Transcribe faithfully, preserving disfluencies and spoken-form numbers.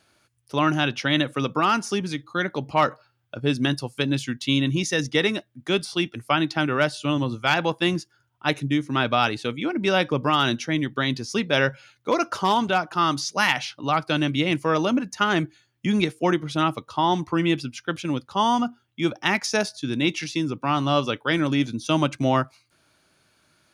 to learn how to train it. For LeBron, sleep is a critical part of his mental fitness routine. And he says getting good sleep and finding time to rest is one of the most valuable things I can do for my body. So if you want to be like LeBron and train your brain to sleep better, go to calm.com slash LockedOnNBA. And for a limited time, you can get forty percent off a Calm premium subscription. With Calm, you have access to the nature scenes LeBron loves, like rain or leaves and so much more.